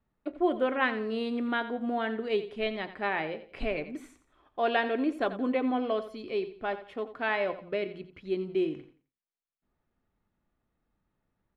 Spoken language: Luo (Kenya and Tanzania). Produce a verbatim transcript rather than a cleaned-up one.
Puodho rang'iny mag mwandu ei Kenya kae, K E B S, olando ni sabunde molosi ei pacho kae ok ber gi pien del.